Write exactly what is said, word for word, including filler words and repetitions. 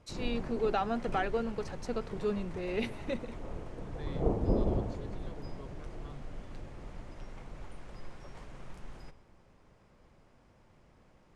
혹시 그거 남한테 말 거는 거 자체가 도전인데. 네, 너무 친해지려고 노력을 하지만